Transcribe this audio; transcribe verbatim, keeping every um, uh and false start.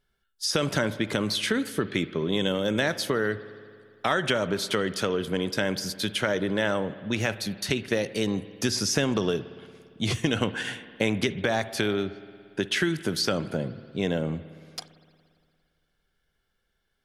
sometimes becomes truth for people, you know, and that's where our job as storytellers many times is to try to now, we have to take that and disassemble it, you know, and get back to the truth of something, you know.